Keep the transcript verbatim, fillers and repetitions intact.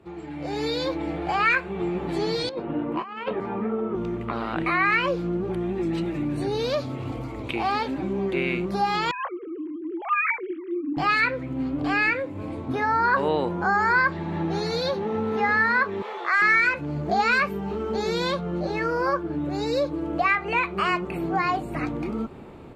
I K D M M U O P Q R S T U V W X Y Z.